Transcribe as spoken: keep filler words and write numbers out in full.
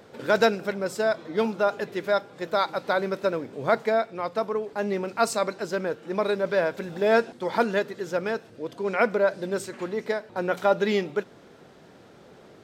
غدا في المساء يمضى اتفاق قطاع التعليم الثانوي، وهكا نعتبر أني من أصعب الأزمات اللي مرينا بها في البلاد تحل هذه الأزمات وتكون عبرة للناس الكليكة أن قادرين بال